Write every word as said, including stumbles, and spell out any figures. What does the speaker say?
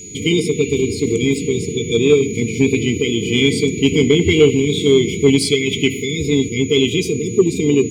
Pela Secretaria de Segurança, pela Secretaria Adjunta de Inteligência e também pelos nossos policiais que fazem a inteligência da Polícia Militar.